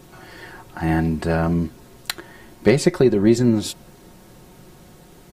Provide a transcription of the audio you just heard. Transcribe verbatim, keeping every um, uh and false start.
And um, basically the reasons